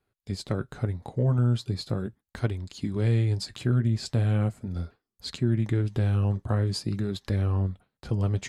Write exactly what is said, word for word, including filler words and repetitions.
They start cutting corners, they start cutting Q A and security staff, and the security goes down, privacy goes down, telemetry